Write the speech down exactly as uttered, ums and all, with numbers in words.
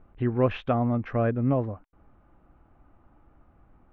He rushed on and tried another.